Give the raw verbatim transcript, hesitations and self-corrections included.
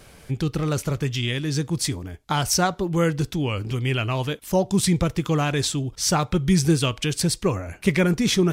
Tra la strategia e l'esecuzione. A SAP World Tour duemilanove, focus in particolare su SAP Business Objects Explorer, che garantisce una